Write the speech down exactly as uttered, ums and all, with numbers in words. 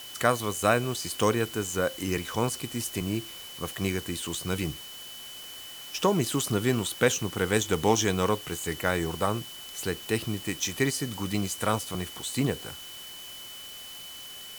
казва заедно с историята за Иерихонските стени в книгата Исус Навин. Щом Исус Навин успешно превежда Божия народ през река Йордан след техните четиридесет години странстване в пустинята,